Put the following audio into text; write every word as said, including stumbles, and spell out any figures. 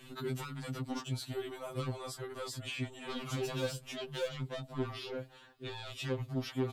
Это, это пушкинские времена, да, у нас когда освещение началось чуть даже попозже, чем Пушкин.